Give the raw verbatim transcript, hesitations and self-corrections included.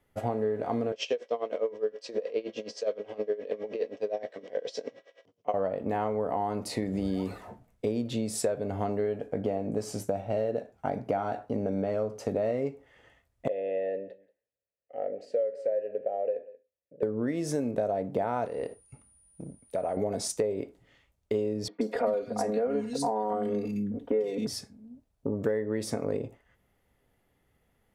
hundred. I'm going to shift on over to the A G seven hundred and we'll get into that comparison. All right, now we're on to the A G seven hundred. Again, this is the head I got in the mail today, and I'm so excited about it. The reason that I got it, that I want to state, is because I noticed on gigs very recently